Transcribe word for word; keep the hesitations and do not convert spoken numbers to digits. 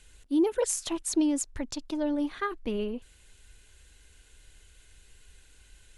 He never strikes me as particularly happy.